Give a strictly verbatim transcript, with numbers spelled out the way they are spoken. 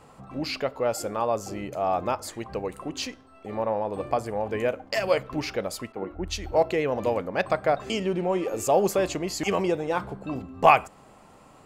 puška koja se nalazi a, na Sweetovoj kući. I moramo malo da pazimo ovdje jer evo je puška na Sweetovoj kući. Ok, imamo dovoljno metaka. I ljudi moji, za ovu sljedeću misiju imam jedan jako cool bug.